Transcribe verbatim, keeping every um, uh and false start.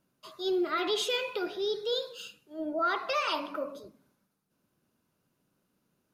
in addition to heating water and cooking.